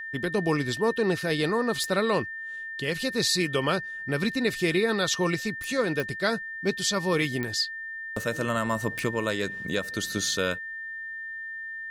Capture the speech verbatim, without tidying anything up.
είπε τον πολιτισμό των Ιθαγενών Αυστραλών και εύχεται σύντομα να βρει την ευκαιρία να ασχοληθεί πιο εντατικά με τους Αβορίγινες. Θα ήθελα να μάθω πιο πολλά για, για αυτούς τους